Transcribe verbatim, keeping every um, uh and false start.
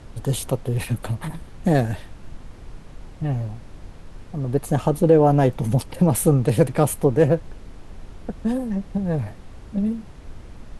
でしたというか、ええ、ええ、あの別に外れはないと思ってますんで、ガストで。ええ、